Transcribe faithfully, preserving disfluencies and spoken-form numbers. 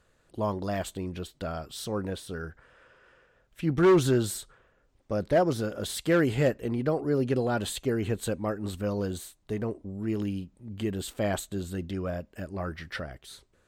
long-lasting, just uh, soreness or a few bruises. But that was a, a scary hit, and you don't really get a lot of scary hits at Martinsville, as they don't really get as fast as they do at, at larger tracks.